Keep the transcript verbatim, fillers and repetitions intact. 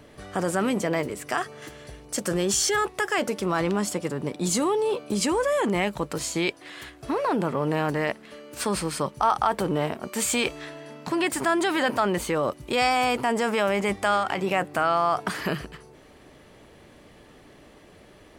肌寒いんじゃないですか。ちょっとね一瞬あったかい時もありましたけどね、異常に異常だよね今年。何なんだろうねあれ。そうそうそう、ああとね私今月誕生日だったんですよ。イエーイ、誕生日おめでとう、ありがとう